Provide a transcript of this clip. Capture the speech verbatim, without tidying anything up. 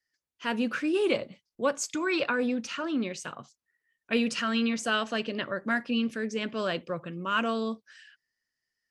have you created? What story are you telling yourself? Are you telling yourself, like in network marketing, for example, like broken model?